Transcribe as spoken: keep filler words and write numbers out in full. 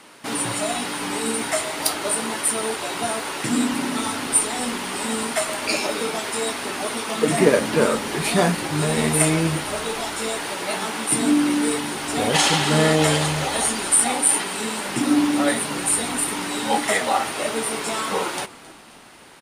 Get up, checkmate. That's the name. Okay, bye.